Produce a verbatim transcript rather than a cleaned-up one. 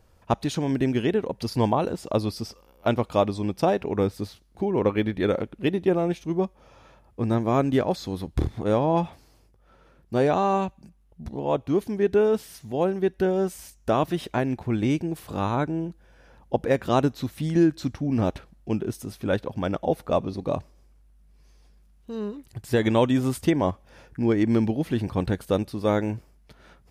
Habt ihr schon mal mit dem geredet, ob das normal ist? Also ist das einfach gerade so eine Zeit oder ist das cool oder redet ihr da, redet ihr da nicht drüber? Und dann waren die auch so, so, pff, ja, naja, boah, dürfen wir das? Wollen wir das? Darf ich einen Kollegen fragen, ob er gerade zu viel zu tun hat? Und ist das vielleicht auch meine Aufgabe sogar? Hm. Das ist ja genau dieses Thema. Nur eben im beruflichen Kontext dann zu sagen,